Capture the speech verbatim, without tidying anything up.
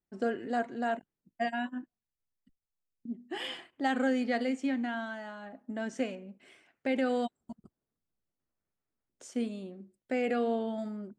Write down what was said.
La, la, la, la rodilla lesionada, no sé, pero sí, pero